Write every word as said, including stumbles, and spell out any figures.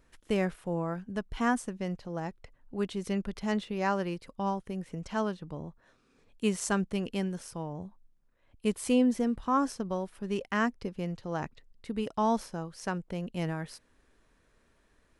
Therefore, the passive intellect, which is in potentiality to all things intelligible, is something in the soul. It seems impossible for the active intellect to be also something in our soul.